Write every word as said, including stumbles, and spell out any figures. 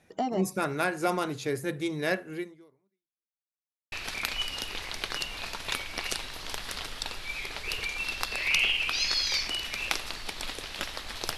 Evet. İnsanlar zaman içerisinde dinlerin yorumu.